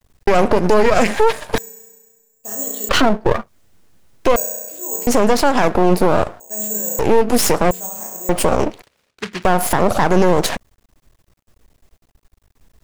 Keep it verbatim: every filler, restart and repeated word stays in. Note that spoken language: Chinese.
玩滚多远泰国。对，之前在上海工作，但是因为不喜欢上海那种比较繁华的那种城